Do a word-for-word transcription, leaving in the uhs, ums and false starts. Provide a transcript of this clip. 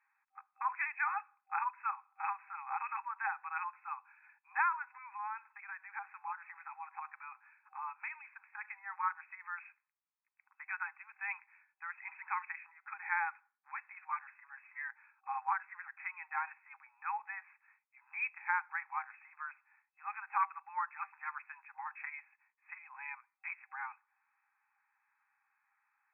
Okay, John? I hope so. I hope so. I don't know about that, but I hope so. Now let's move on, because I do have some wide receivers I want to talk about, uh, mainly some second-year wide receivers, because I do think there's an interesting conversation you could have with these wide receivers here. Uh, wide receivers are king in Dynasty. We know this. You need to have great wide receivers. You look at the top of the board, Justin Jefferson, Jamar Chase, CeeDee Lamb, A J Brown.